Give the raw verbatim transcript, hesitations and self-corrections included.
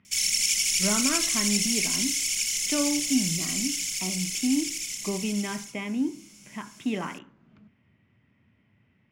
Rama Kandiran, Zhou Yinan, and P. Govindasamy Pillai.